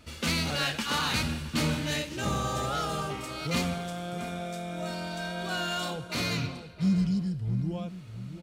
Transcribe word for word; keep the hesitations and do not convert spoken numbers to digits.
that I only know. Well, well, well.